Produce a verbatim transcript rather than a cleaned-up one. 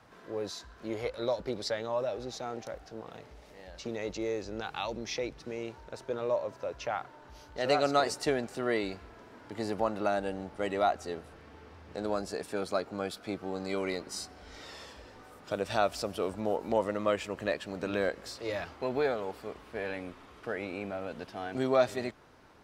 was, you hit a lot of people saying, oh, that was a soundtrack to my yeah. teenage years, and that album shaped me. That's been a lot of the chat. Yeah, so I think on nights two and three, because of Wonderland and Radioactive, they're the ones that it feels like most people in the audience kind of have some sort of more, more of an emotional connection with the lyrics. Yeah. Well, we were all feeling pretty emo at the time. We were feeling